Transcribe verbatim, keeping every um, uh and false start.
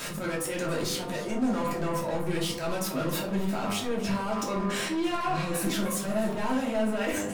voll erzählt, aber ich habe ja immer noch genau vor Augen, wie ich damals von meiner Familie verabschiedet habe und ja, das wird schon zweieinhalb Jahre her sein.